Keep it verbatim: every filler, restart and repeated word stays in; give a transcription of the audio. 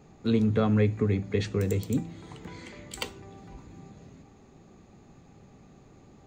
লিংকটা আমরা একটু রিফ্রেশ করে দেখি।